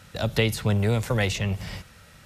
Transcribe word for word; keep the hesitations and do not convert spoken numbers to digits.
Updates when new information